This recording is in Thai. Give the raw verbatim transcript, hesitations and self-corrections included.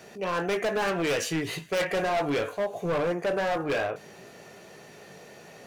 งานแม่งก็น่าเบื่อชีวิตแม่งก็น่าเบื่อครอบครัวแม่งก็น่าเบื่อ